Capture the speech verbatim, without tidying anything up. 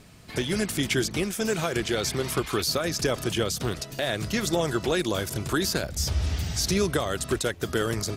The unit features infinite height adjustment for precise depth adjustment and gives longer blade life than presets. Steel guards protect the bearings and